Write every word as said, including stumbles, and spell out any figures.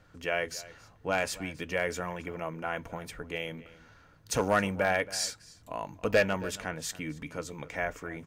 Jags last week, the Jags are only giving up nine points per game to running backs, um, but that number is kind of skewed because of McCaffrey.